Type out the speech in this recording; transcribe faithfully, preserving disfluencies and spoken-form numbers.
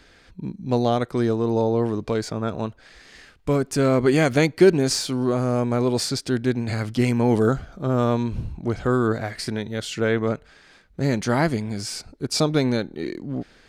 melodically a little all over the place on that one. But uh, but yeah, thank goodness uh, my little sister didn't have game over um, with her accident yesterday. But man, driving is it's something that it,